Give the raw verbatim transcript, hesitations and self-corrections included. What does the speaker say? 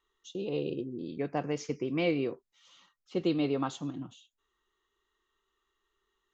Sí, yo tardé siete y medio, siete y medio más o menos.